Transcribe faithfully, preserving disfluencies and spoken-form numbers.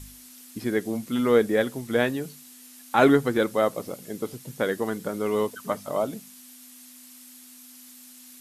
Y si te cumple lo del día del cumpleaños, algo especial pueda pasar. Entonces te estaré comentando luego qué pasa, ¿vale?